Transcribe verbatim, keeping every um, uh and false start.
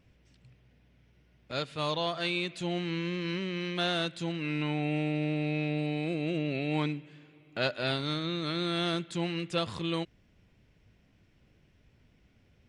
أفرأيتم ما تمنون أأنتم تخلقون